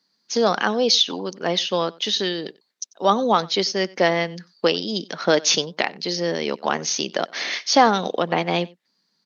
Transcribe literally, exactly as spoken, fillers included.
这种安慰食物来说，就是往往就是跟回忆和情感就是有关系的。像我奶奶